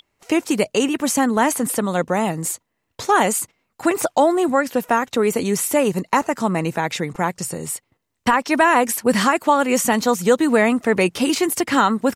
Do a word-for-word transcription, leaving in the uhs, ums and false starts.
fifty to eighty percent less than similar brands. Plus, Quince only works with factories that use safe and ethical manufacturing practices. Pack your bags with high-quality essentials you'll be wearing for vacations to come with